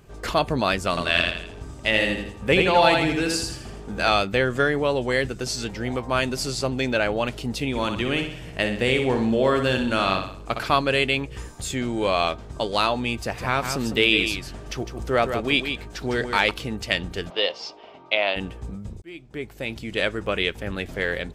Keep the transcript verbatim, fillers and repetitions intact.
compromise on that. And they know I do this. Uh, they're very well aware that this is a dream of mine. This is something that I want to continue on doing, and they were more than uh, accommodating to uh, allow me to have some days to, throughout the week to where I can tend to this. And big, big thank you to everybody at Family Fare and